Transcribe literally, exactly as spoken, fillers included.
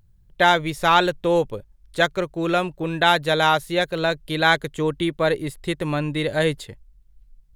एकटा विशाल तोप चक्रकुलम कुण्डा जलाशयक लग किलाक चोटी पर स्थित मन्दिर अछि।